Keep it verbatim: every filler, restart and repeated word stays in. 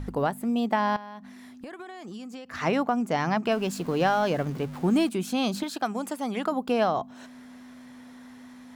고맙습니다. 여러분은 이은지의 가요광장 함께하고 계시고요. 여러분들이 보내주신 실시간 문자사연 읽어볼게요.